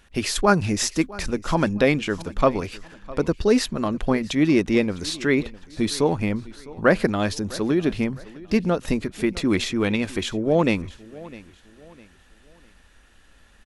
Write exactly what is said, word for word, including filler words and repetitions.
He swung his stick to the common danger of the public, but the policeman on point duty at the end of the street, who saw him, recognised and saluted him, did not think it fit to issue any official warning.